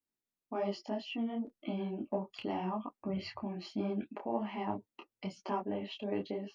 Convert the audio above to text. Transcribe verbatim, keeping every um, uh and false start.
were stationed in Eau Claire, Wisconsin. Paul helped establish Regis